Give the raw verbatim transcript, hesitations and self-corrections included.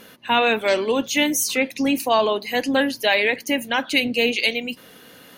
However, Lutyens strictly followed Hitler's directive not to engage enemy